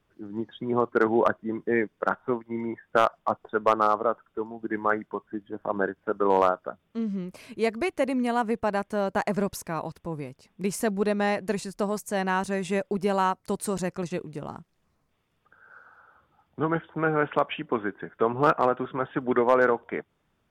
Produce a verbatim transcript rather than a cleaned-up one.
vnitřního trhu a tím i pracovní místa a třeba návrat k tomu, kdy mají pocit, že v Americe bylo lépe. Mm-hmm. Jak by tedy měla vypadat ta evropská odpověď, když se budeme držet toho scénáře, že udělá to, co řekl, že udělá? No my jsme ve slabší pozici v tomhle, ale tu jsme si budovali roky.